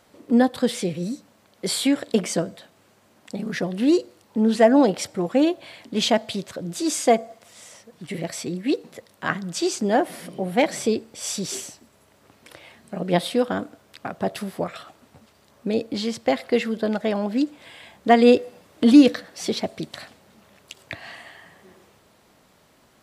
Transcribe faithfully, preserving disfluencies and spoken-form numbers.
notre série sur Exode. Et aujourd'hui, nous allons explorer les chapitres dix-sept du verset huit à dix-neuf au verset six. Alors bien sûr, hein, on ne va pas tout voir, mais j'espère que je vous donnerai envie d'aller lire ces chapitres.